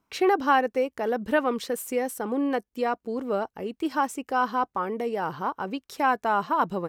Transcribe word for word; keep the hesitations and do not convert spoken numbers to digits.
दक्षिणभारते कलभ्रवंशस्य समुन्नत्या पूर्व ऐतिहासिकाः पाण्डयाः अविख्याताः अभवन्।